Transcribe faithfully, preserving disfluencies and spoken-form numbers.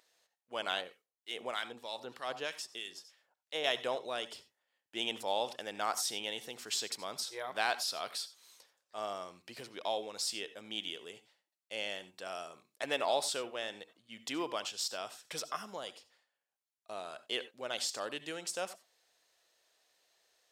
when I it, when I'm involved in projects is, A, I don't like being involved and then not seeing anything for six months. Yeah. That sucks. Um, because we all want to see it immediately. And um, and then also when you do a bunch of stuff, because I'm like, uh, it when I started doing stuff,